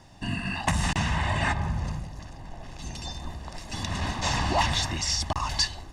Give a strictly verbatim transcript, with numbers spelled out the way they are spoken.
Watch this spot.